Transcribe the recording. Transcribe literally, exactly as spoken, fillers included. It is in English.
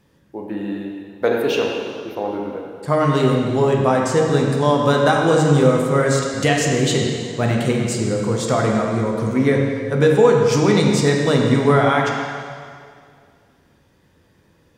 would be beneficial if I want to do that. Currently employed by Tippling Club, but that wasn't your first destination when it came to, of course, starting up your career. Before joining Tippling, you were actually